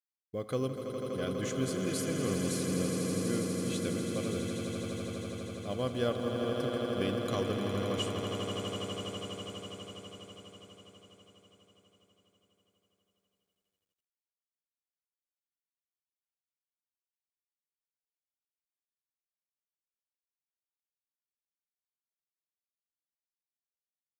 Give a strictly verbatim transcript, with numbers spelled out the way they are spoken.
Bakalım, yani düşmesini de istemiyorum aslında. Çünkü iş demek para demek. Ama bir yerden artık beynim kaldırmamaya başlıyor.